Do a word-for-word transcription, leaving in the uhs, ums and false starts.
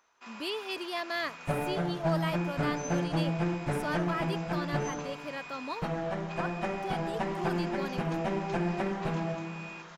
बे एरियामा सिइओलाई प्रदान गरिने सर्वाधिक तनखा देखेर त म अत्याधिक क्रोधित बनेको।